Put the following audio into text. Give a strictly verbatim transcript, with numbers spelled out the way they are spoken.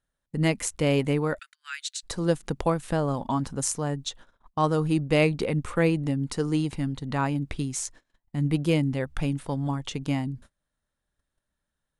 The next day they were obliged to lift the poor fellow onto the sledge, although he begged and prayed them to leave him to die in peace and begin their painful march again.